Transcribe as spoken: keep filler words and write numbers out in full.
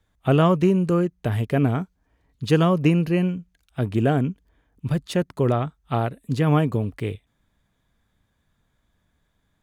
ᱟᱞᱟᱩᱫᱫᱤᱱ ᱫᱚᱭ ᱛᱟᱦᱮᱸᱠᱟᱱᱟ ᱡᱟᱞᱟᱞᱩᱫᱫᱤᱱ ᱨᱮᱱ ᱟᱹᱜᱤᱞᱟᱱ ᱵᱷᱟᱪᱪᱟᱹᱛ ᱠᱚᱲᱟ ᱟᱨ ᱡᱟᱣᱟᱭ ᱜᱚᱢᱠᱮ ᱾